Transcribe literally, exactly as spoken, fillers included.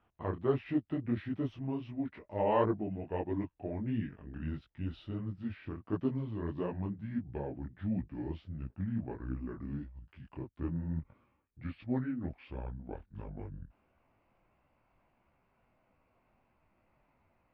اردہ شیتھ تہٕ دُشیٖتھس منٛز وُچھ آرب مقابلہٕ قونی انگریز کیسن زِ شرکتن ہٕنٛز رضامندی باوجود ٲس نکلی ورٲے لڑٲے حقیقتن جسمٲنی نۄقصان واتناوان۔